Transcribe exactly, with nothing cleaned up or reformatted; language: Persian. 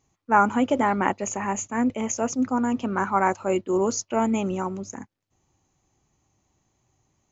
و آنهایی که در مدرسه هستند احساس می‌کنند که مهارت‌های درست را نمی‌آموزند.